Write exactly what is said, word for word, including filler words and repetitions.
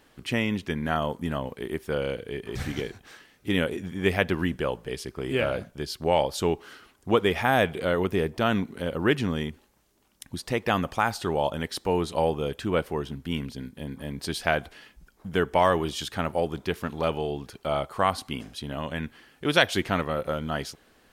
changed, and now you know if the if you get you know they had to rebuild basically yeah. uh, this wall. So what they had uh, what they had done uh, originally was take down the plaster wall and expose all the two by fours and beams, and and and just had their bar was just kind of all the different leveled uh, cross beams, you know, and it was actually kind of a, a nice